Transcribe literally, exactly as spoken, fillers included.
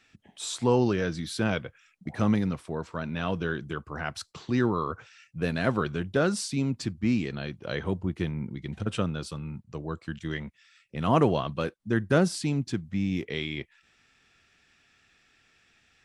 slowly, as you said, becoming in the forefront. Now they're they're perhaps clearer than ever. There does seem to be, and I, I hope we can we can touch on this on the work you're doing in Ottawa, but there does seem to be a